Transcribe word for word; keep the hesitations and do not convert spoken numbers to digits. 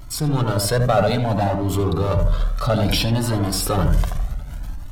لباس مناسب برای مادر بزرگا، کالکشن زمستان.